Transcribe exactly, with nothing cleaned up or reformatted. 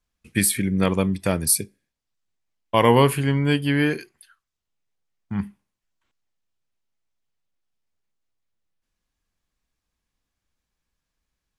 Biz filmlerden bir tanesi. Araba filmde gibi. Hı.